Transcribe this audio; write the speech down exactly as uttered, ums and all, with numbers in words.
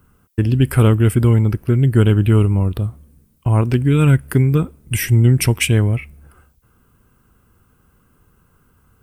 Belli bir koreografide oynadıklarını görebiliyorum orada. Arda Güler hakkında düşündüğüm çok şey var.